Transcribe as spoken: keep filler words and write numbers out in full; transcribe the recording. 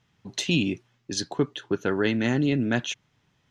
T is equipped with a Riemannian metric.